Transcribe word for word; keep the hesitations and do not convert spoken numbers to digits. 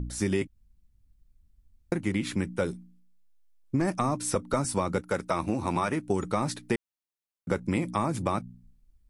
जिले गिरीश मित्तल। मैं आप सबका स्वागत करता हूं हमारे पॉडकास्ट में। आज बात